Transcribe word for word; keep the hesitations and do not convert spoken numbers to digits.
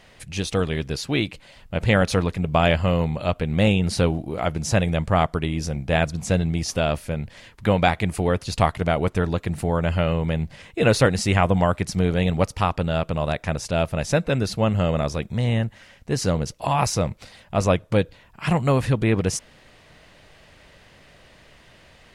just earlier this week, my parents are looking to buy a home up in Maine, so I've been sending them properties, and Dad's been sending me stuff, and going back and forth, just talking about what they're looking for in a home, and, you know, starting to see how the market's moving and what's popping up and all that kind of stuff. And I sent them this one home, and I was like, man, this home is awesome. I was like, but I don't know if he'll be able to